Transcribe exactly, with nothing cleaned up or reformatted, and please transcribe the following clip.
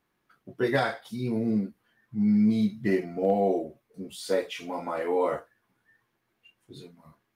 Vou pegar aqui um Mi bemol com sétima maior. Deixa eu fazer uma